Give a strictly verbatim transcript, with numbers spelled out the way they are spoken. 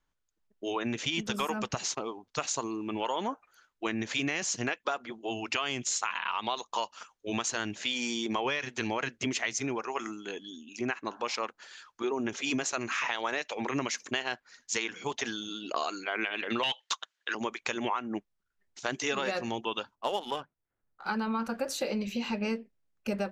وان في تجارب بالظبط. بتحصل بتحصل من ورانا، وان في ناس هناك بقى بيبقوا جاينتس عمالقه، ومثلا في موارد الموارد دي مش عايزين يوروها ل- لينا احنا البشر. بيقولوا ان في مثلا حيوانات عمرنا ما شفناها، زي الحوت ال- الع- العملاق اللي هم بيتكلموا عنه. فانت ايه رايك في بجد الموضوع ده؟ اه والله. انا ما اعتقدش ان في حاجات كده